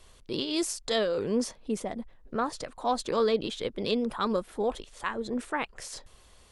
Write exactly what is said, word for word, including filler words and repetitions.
"These stones," he said, "must have cost your ladyship an income of forty thousand francs."